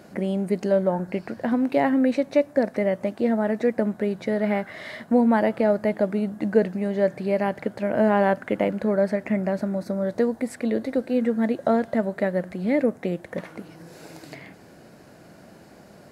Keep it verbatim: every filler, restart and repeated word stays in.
Green with longitude, हम क्या हमेशा चेक करते रहते हैं कि हमारा जो टेम्परेचर है वो हमारा क्या होता है, कभी गर्मी हो जाती है, रात के रात के टाइम थोड़ा सा ठंडा सा मौसम हो जाता है। वो किसके लिए होती है? क्योंकि जो हमारी अर्थ है वो क्या करती है, रोटेट करती है।